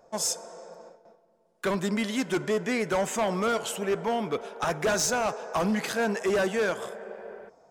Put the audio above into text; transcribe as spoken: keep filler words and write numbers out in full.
quand des milliers de bébés et d'enfants meurent sous les bombes à Gaza, en Ukraine et ailleurs.